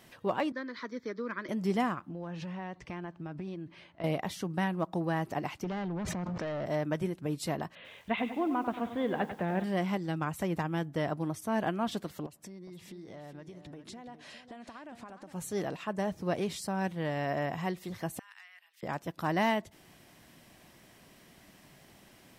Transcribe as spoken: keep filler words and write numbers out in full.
وأيضا الحديث يدور عن اندلاع مواجهات كانت ما بين الشبان وقوات الاحتلال وسط مدينة بيت جالة. رح نكون مع تفاصيل أكثر هلا مع السيد عماد أبو نصار الناشط الفلسطيني في مدينة بيت جالة لنتعرف على تفاصيل الحدث وإيش صار، هل في خسائر، هل في اعتقالات.